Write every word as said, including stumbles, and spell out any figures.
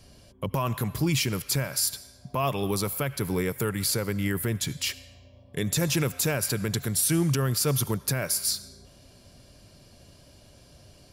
Upon completion of test, bottle was effectively a thirty-seven year vintage. Intention of test had been to consume during subsequent tests.